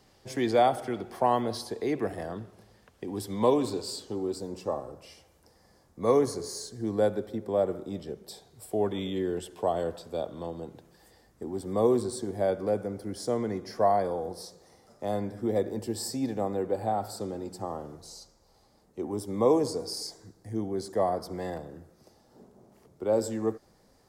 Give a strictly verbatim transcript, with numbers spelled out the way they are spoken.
Centuries after the promise to Abraham, it was Moses who was in charge. Moses who led the people out of Egypt forty years prior to that moment. It was Moses who had led them through so many trials and who had interceded on their behalf so many times. It was Moses who was God's man. But as you recall,